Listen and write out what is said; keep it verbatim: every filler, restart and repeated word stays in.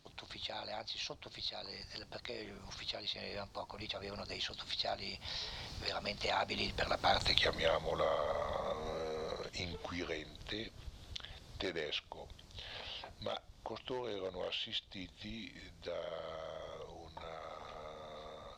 sottufficiale, anzi sottufficiale, perché gli ufficiali se ne avevano poco, lì avevano dei sottufficiali veramente abili per la parte. Chiamiamola inquirente tedesco, ma costoro erano assistiti da una